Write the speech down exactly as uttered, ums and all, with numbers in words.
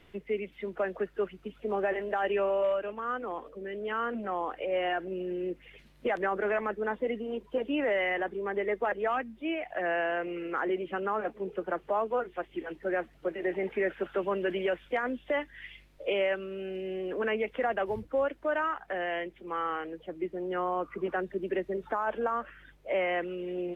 inserirsi un po' in questo fittissimo calendario romano come ogni anno e mh, sì, abbiamo programmato una serie di iniziative, la prima delle quali oggi ehm, alle diciannove, appunto fra poco, infatti penso che potete sentire il sottofondo di Io Scienze, e, um, una chiacchierata con Porpora, eh, insomma non c'è bisogno più di tanto di presentarla. Ehm,